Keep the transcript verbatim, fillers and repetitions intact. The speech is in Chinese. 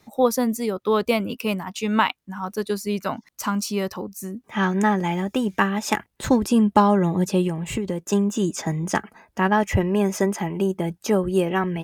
或甚至有多的店你可以拿去卖，然后这就是一种长期的投资。好，那来到第八项，促进包容而且永续的经济成长，达到全面生产力的就业，让每